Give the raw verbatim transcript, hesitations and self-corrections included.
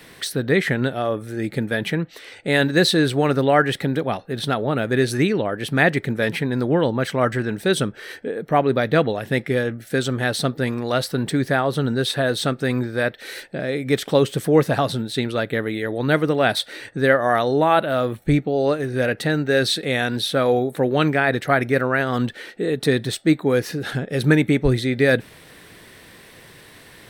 edition of the convention, and this is one of the largest, con- well, it's not one of, it is the largest magic convention in the world, much larger than FISM, uh, probably by double. I think uh, FISM has something less than two thousand, and this has something that uh, gets close to four thousand, it seems like, every year. Well, nevertheless, there are a lot of people that attend this, and so for one guy to try to get around uh, to, to speak with as many people as he did,